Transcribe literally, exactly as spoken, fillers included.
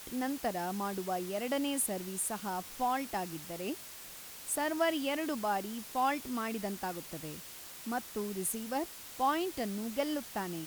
ನಂತರ ಮಾಡುವ ಎರಡನೇ ಸರ್ವೀಸ್ ಸಹ ಫಾಲ್ಟ್ ಆಗಿದ್ದರೆ, ಸರ್ವರ್ ಎರಡು ಬಾರಿ ಫಾಲ್ಟ್ ಮಾಡಿದಂತಾಗುತ್ತದೆ ಮತ್ತು ರಿಸೀವರ್ ಪಾಯಿಂಟ್ ಅನ್ನು ಗೆಲ್ಲುತ್ತಾನೆ.